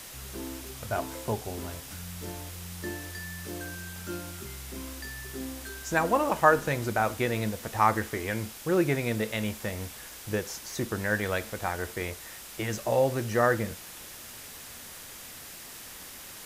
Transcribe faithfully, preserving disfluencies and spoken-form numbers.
about focal length. So now, one of the hard things about getting into photography, and really getting into anything that's super nerdy like photography, is all the jargon.